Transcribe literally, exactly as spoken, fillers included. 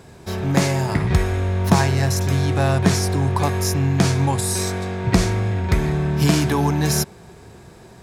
Mehr feierst lieber, bis du kotzen musst. Hedonismus